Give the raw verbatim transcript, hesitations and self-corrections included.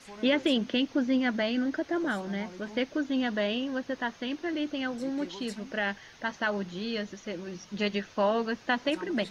E assim, quem cozinha bem nunca tá mal, né? Se você cozinha bem, você tá sempre ali, tem algum motivo pra passar o dia, se você, o dia de folga, você tá sempre bem.